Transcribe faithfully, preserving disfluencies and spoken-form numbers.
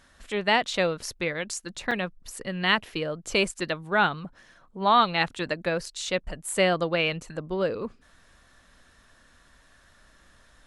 After that show of spirits, the turnips in that field tasted of rum, long after the ghost ship had sailed away into the blue.